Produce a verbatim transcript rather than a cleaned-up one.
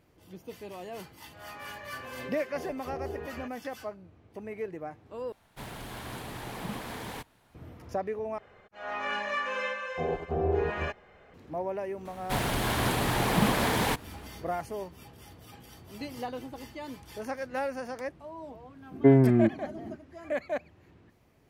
Gusto pero ayaw. Hindi, kasi makakatipid naman siya pag tumigil, di ba? Oo. Sabi ko nga, mawala yung mga braso. Hindi, lalo sa sakit yan. Sa sakit, lalo sa sakit? Oo. Oo naman. Lalo sa sakit yan.